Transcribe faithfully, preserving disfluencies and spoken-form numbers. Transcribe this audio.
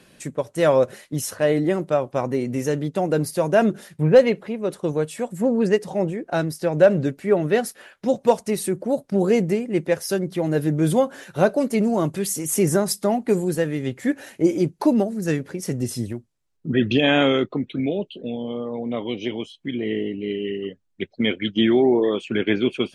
supporters euh, israéliens, par, par des, des habitants d'Amsterdam. Vous avez pris votre voiture, vous vous êtes rendu à Amsterdam depuis Anvers pour porter secours, pour aider les personnes qui en avaient besoin. Racontez-nous un peu ces, ces instants que vous avez vécus et, et comment vous avez pris cette décision. Mais bien, euh, comme tout le monde, on, on a j'ai reçu les, les, les premières vidéos euh, sur les réseaux sociaux.